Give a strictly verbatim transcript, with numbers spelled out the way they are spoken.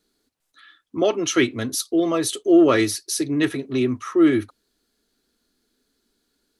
Modern treatments almost always significantly improve